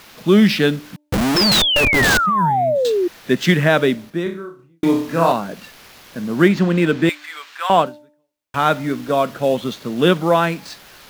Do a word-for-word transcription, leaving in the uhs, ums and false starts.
conclusion of this series that you'd have a bigger view of God. And the reason we need a big view of God is because a high view of God calls us to live right,